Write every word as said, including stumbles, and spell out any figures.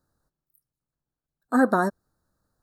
Our Bible